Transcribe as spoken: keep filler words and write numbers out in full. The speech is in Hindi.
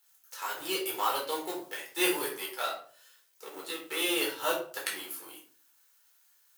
स्थानीय इमारतों को बहते हुए देखा तो मुझे बेहद तकलीफ हुई।